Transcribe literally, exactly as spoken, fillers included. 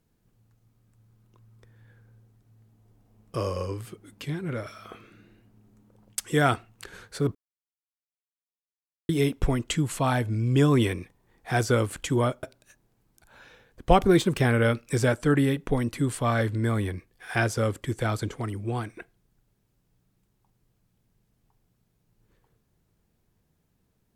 of Canada. Yeah, so thirty-eight point two five million as of two. Uh, the population of Canada is at thirty-eight point two five million as of two thousand twenty-one.